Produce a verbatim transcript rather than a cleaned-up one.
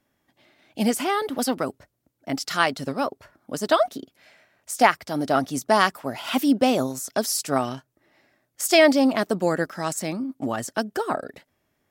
In his hand was a rope, and tied to the rope was a donkey. Stacked on the donkey's back were heavy bales of straw. Standing at the border crossing was a guard.